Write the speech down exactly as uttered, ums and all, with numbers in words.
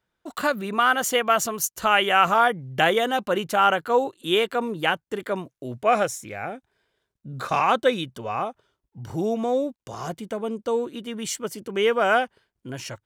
प्रमुखविमानसेवासंस्थायाः डयनपरिचारकौ एकं यात्रिकम् उपहस्य घातयित्वा भूमौ पातितवन्तौ इति विश्वसितुमेव न शक्तवानहम्।